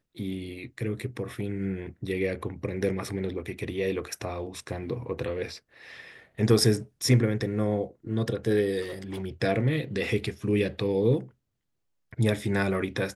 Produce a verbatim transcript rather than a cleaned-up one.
y creo que por fin llegué a comprender más o menos lo que quería y lo que estaba buscando otra vez. Entonces, simplemente no, no traté de limitarme, dejé que fluya todo y al final ahorita